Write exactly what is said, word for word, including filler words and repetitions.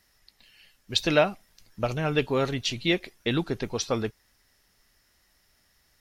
Bestela, barnealdeko herri txikiek ez lukete kostaldeko herri txikiek.